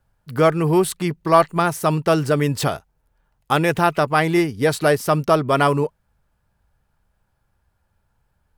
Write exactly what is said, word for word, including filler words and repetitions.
गर्नुहोस् कि प्लटमा समतल जमिन छ, अन्यथा तपाईँले यसलाई समतल बनाउनु